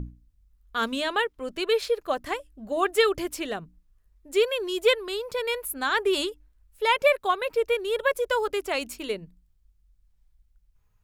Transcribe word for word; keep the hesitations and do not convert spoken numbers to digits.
আমি আমার প্রতিবেশীর কথায় গর্জে উঠেছিলাম, যিনি নিজের মেইন্টেনেন্স না দিয়েই ফ্ল্যাটের কমিটিতে নির্বাচিত হতে চাইছিলেন।